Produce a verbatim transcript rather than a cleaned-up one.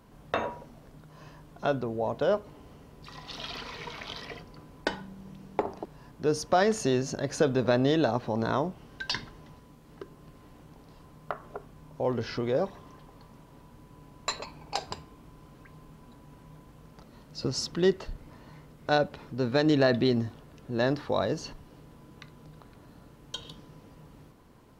Add the water. The spices, except the vanilla for now. All the sugar. So split up the vanilla bean lengthwise.